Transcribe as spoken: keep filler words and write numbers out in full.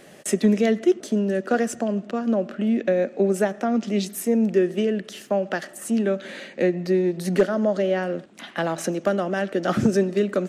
C'est une réalité qui ne correspond pas non plus euh, aux attentes légitimes de villes qui font partie là, euh, de, du Grand Montréal. Alors, ce n'est pas normal que dans une ville comme